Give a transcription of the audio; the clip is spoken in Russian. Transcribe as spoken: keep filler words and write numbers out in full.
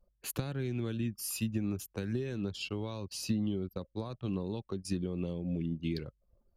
Старый инвалид, сидя на столе, нашивал в синюю заплату на локоть зеленого мундира.